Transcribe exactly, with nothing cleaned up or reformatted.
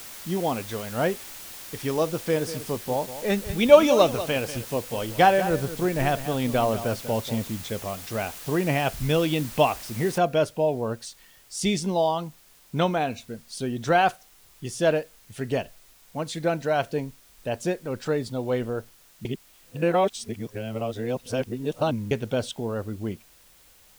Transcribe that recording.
You want to join, right? If you love the fantasy football, and we know you love the fantasy football, you got to enter the three and a half million dollar Best Ball Championship on Draft. Three and a half million bucks. And here's how Best Ball works: season long, no management. So you draft, you set it, you forget it. Once you're done drafting, that's it. No trades, no waiver. You get the best score every week.